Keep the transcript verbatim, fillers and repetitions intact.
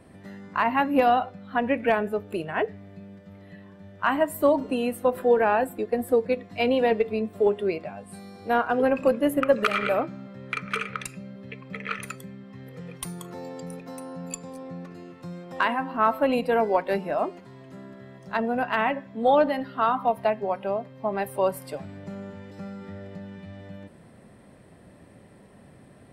I have here one hundred grams of peanut. I have soaked these for four hours. You can soak it anywhere between four to eight hours. Now I'm going to put this in the blender. I have half a liter of water here. I'm going to add more than half of that water for my first churn.